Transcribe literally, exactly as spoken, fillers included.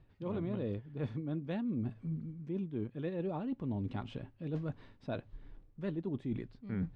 Jag håller med men, dig. Det, men vem vill du? Eller är du arg på någon kanske? Eller så här, väldigt otydligt. Mm.